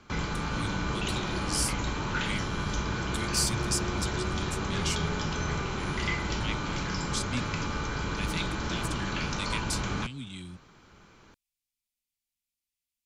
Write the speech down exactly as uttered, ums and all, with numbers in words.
because we are doing synthesizers of information. Right when you're speaking, I think after a while they get to know you